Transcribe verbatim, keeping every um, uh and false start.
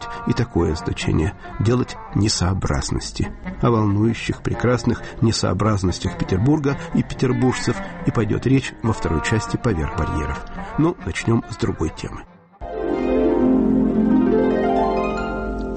и такое значение – делать несообразности. О волнующих, прекрасных несообразностях Петербурга и петербуржцев и пойдет речь во второй части «Поверх барьеров». Но начнем с другой темы.